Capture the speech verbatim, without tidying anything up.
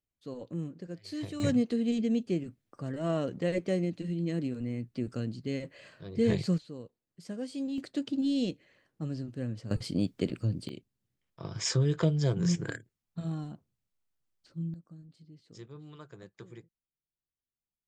そう、うん。だから通常はネットフリで見てるから、だいたいネットフリにあるよねっていう感じで、で、はいはい。そうそう、探しに行くときに、アマゾンプライム探しに行ってる感じ。あ、そういう感じなんですね。うん。ああ、そんな感じです、自分もなんかネ私。ットフリそう。